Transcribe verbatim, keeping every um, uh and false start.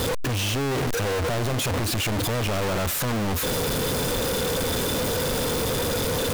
j'ai, euh, par exemple sur PlayStation trois, j'arrive à la fin de mon